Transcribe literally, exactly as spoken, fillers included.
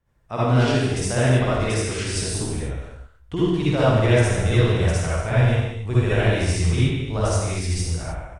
обнажив местами потрескавшийся суглер. Тут и там грязно-белыми островками выпирали из земли пласты известняка.